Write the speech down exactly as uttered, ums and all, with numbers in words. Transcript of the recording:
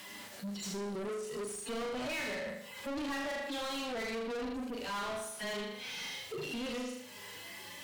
It's, it's still there. When you have that feeling where you're doing something else and you just